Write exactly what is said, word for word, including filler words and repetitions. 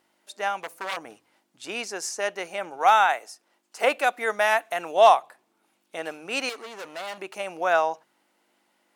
down before me. Jesus said to him, rise, take up your mat and walk. And immediately the man became well